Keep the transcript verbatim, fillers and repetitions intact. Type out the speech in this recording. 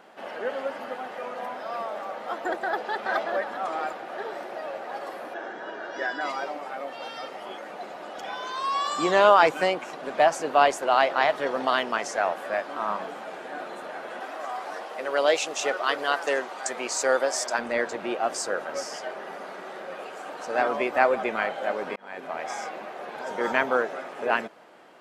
Have you ever listened to my show at all? Oh. Wait, no, I, yeah, no, I don't, I don't. You know, I think the best advice that I, I have to remind myself that um, in a relationship, I'm not there to be serviced. I'm there to be of service. So that would be that would be my that would be my advice. To remember that I'm